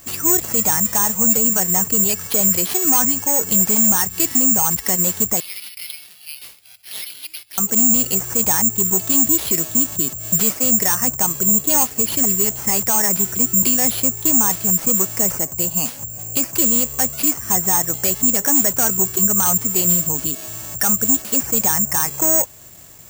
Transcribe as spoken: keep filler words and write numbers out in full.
मशहूर sedan car Hyundai Verna के next generation model को इंडियन मार्केट में लॉन्च करने की तैयारी। कंपनी ने इस सेडान की बुकिंग भी शुरू की थी, जिसे ग्राहक कंपनी के ऑफिशियल वेबसाइट और अधिकृत डीलरशिप के माध्यम से बुक कर सकते हैं। इसके लिए पच्चीस हजार रूपए की रकम बतौर बुकिंग अमाउंट देनी होगी। कंपनी इस सेडान कार को